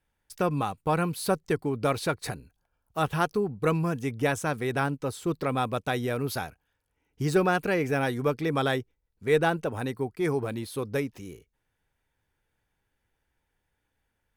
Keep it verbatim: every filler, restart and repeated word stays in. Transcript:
वास्तवमा परम सत्यको दर्शक छन्, अथातो ब्रह्म जिज्ञासा वेदान्त सूत्रमा बताइएअनुसार हिजो मात्र एकजना युवकले मलाई वेदान्त भनेको के हो भनी सोध्दै थिए।